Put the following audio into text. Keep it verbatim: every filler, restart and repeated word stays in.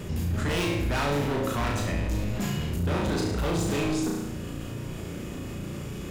Create valuable content. Don't just post things